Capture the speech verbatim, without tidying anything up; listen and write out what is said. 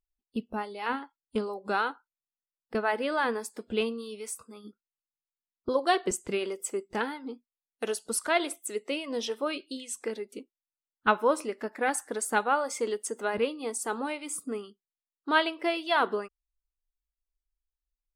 и поля, и луга, говорила о наступлении весны. Луга пестрели цветами, распускались цветы на живой изгороди, а возле как раз красовалось олицетворение самой весны, маленькая яблонька.